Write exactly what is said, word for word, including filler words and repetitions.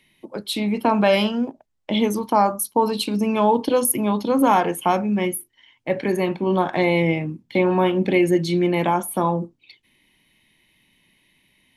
Eu tive também resultados positivos em outras, em outras áreas, sabe? Mas, é, por exemplo, na- é, tem uma empresa de mineração